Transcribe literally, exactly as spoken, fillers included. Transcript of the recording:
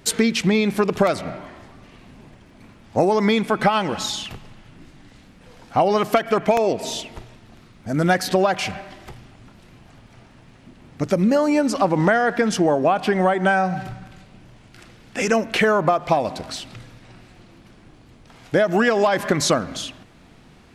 speech mean for the president? What will it mean for Congress? How will it affect their polls in the next election? But the millions of Americans who are watching right now, they don't care about politics. They have real life concerns.